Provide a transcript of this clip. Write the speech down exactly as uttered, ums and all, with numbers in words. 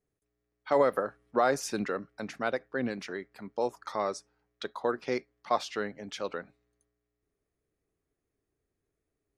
However, Reye's syndrome and traumatic brain injury can both cause decorticate posturing in children.